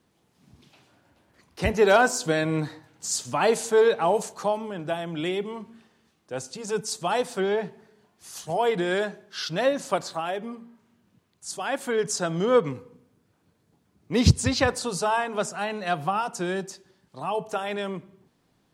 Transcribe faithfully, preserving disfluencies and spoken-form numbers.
Kennt ihr das, wenn Zweifel aufkommen in deinem Leben, dass diese Zweifel Freude schnell vertreiben, Zweifel zermürben? Nicht sicher zu sein, was einen erwartet, raubt einem